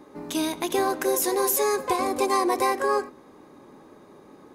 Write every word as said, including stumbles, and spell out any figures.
結局その全てがまたこ